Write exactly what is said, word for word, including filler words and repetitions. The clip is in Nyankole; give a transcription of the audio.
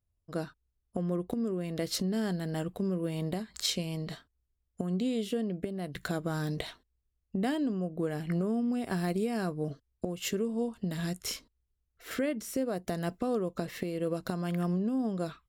omu rukumi rwenda kinaana na rukumi rwenda kyenda. Ondiijo ni Bernard Kabanda. Dan Mugura n'omwe ahari abo okiriho na hati. Fred Sebata na Paulo Kafeero bakamanywa munonga